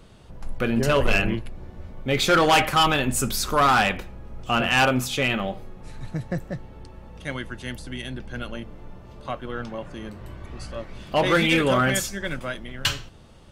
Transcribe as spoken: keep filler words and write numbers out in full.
But until then, make sure to like, comment, and subscribe on Adam's channel. Can't wait for James to be independently popular and wealthy and cool stuff. I'll hey, bring you, you Lawrence. You're gonna invite me, right?